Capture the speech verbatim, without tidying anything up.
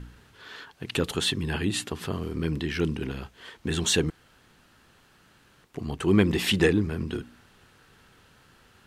avec quatre séminaristes, enfin euh, même des jeunes de la maison Samuel, pour m'entourer, même des fidèles, même de